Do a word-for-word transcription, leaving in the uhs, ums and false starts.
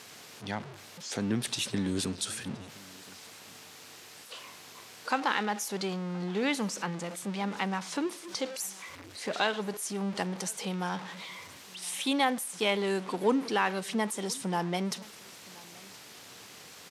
ja, vernünftig eine Lösung zu finden. Kommen wir einmal zu den Lösungsansätzen. Wir haben einmal fünf Tipps für eure Beziehung, damit das Thema finanzielle Grundlage, finanzielles Fundament